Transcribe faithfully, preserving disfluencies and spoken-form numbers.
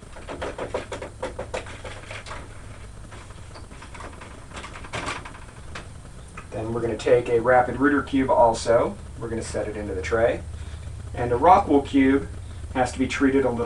Then we're going to take a rapid rooter cube also. We're going to set it into the tray. And a Rockwool cube has to be treated a little